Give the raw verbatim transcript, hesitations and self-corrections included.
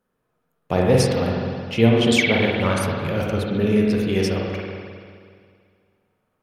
By this time, geologists recognized that the Earth was millions of years old.